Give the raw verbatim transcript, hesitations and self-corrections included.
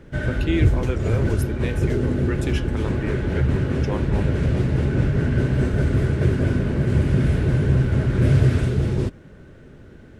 Fakir Oliver was the nephew of British Columbian Colonel John Oliver.